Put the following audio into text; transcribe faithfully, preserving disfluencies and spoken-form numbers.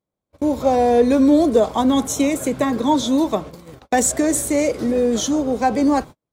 Pour euh, le monde en entier, c'est un grand jour parce que c'est le jour où Rabbeinu